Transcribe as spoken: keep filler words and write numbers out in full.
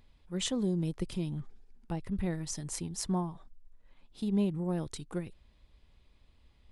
Richelieu made the king, by comparison, seem small. He made royalty great.